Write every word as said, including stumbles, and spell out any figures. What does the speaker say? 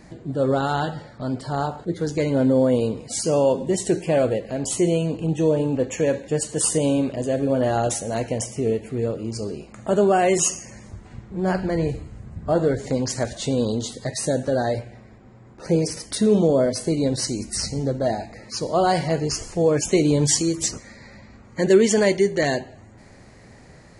the rod on top, which was getting annoying. So this took care of it. I'm sitting, enjoying the trip just the same as everyone else, and I can steer it real easily. Otherwise, not many other things have changed, except that I placed two more stadium seats in the back. So all I have is four stadium seats. And the reason I did that